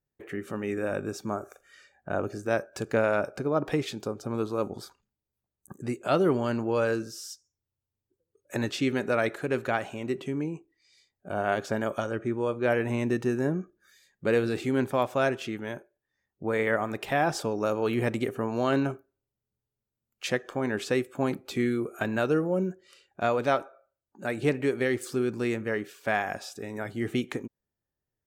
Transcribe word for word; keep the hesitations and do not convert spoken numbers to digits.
victory for me the, this month uh, because that took a, took a lot of patience on some of those levels. The other one was an achievement that I could have got handed to me because uh, I know other people have got it handed to them, but it was a human fall flat achievement where on the castle level, you had to get from one checkpoint or save point to another one uh, without, like, you had to do it very fluidly and very fast, and like your feet couldn't